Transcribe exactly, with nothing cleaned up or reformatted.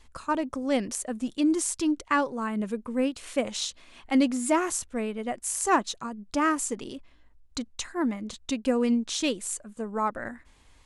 caught a glimpse of the indistinct outline of a great fish, and, exasperated at such audacity, determined to go in chase of the robber.